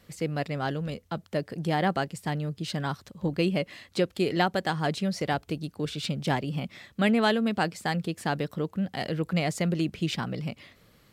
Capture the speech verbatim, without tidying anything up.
से मरने वालों में अब तक ग्यारह पाकिस्तानियों की शनाख्त हो गई है, जबकि लापता हाजियों से राब्ते की कोशिशें जारी हैं। मरने वालों में पाकिस्तान के एक साबिक रुकन रुकने असेंबली भी शामिल हैं।